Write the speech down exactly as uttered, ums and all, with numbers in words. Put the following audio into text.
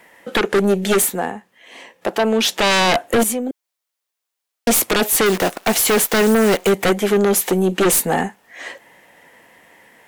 только небесное, потому что земное десять процентов, а все остальное это девяносто небесное.